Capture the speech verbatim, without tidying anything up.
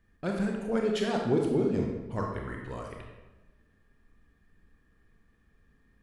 "I've had quite a chat with William," Hartley replied.